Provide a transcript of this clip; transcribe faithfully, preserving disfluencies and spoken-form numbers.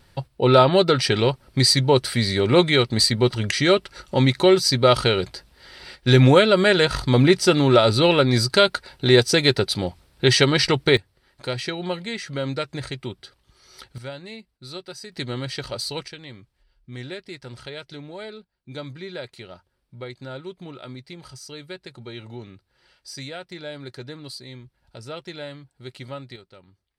או לעמוד על שלו מסיבות פיזיולוגיות, מסיבות רגשיות או מכל סיבה אחרת. למואל המלך ממליץ לנו לעזור לנזקק לייצג את עצמו, לשמש לו פה, כאשר הוא מרגיש בעמדת נחיתות. ואני זאת עשיתי במשך עשרות שנים. מילאתי את הנחיית למואל גם בלי להכירה, בהתנהלות מול עמיתים חסרי ותק בארגון. סייעתי להם לקדם נושאים, עזרתי להם וכיוונתי אותם.